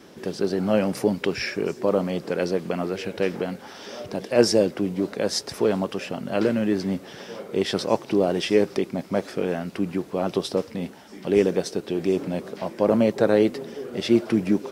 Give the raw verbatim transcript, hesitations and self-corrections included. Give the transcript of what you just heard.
Ez, ez egy nagyon fontos paraméter ezekben az esetekben, tehát ezzel tudjuk ezt folyamatosan ellenőrizni, és az aktuális értéknek megfelelően tudjuk változtatni a lélegeztetőgépnek a paramétereit, és így tudjuk